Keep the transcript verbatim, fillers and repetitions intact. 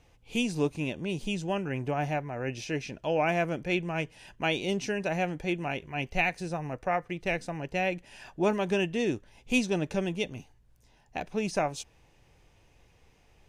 He's looking at me. He's wondering, do I have my registration? Oh, I haven't paid my, my insurance. I haven't paid my, my taxes on my property tax on my tag. What am I going to do? He's going to come and get me. That police officer